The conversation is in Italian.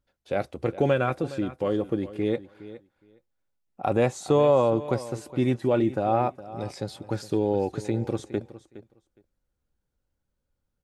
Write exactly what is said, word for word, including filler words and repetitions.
Certo, per come è nato, sì, poi dopodiché adesso questa spiritualità, nel senso questo, questa introspezione